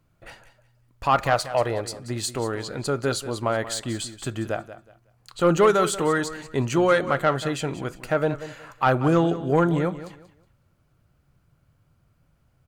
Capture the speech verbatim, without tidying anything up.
podcast audience these stories, and so this was my excuse to do that. So enjoy those stories. Enjoy my conversation with Kevin. I will warn you,